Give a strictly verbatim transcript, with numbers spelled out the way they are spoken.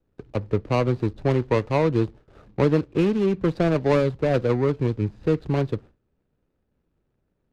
of the province's twenty-four colleges, more than eighty-eight percent of oil grads are working within six months of